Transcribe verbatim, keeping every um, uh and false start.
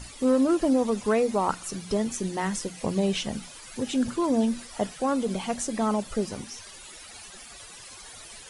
We were moving over gray rocks of dense and massive formation, which in cooling had formed into hexagonal prisms.